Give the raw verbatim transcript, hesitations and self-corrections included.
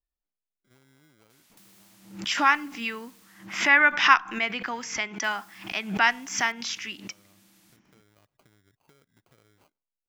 Chuan View, Farrer Park Medical Centre and Ban San Street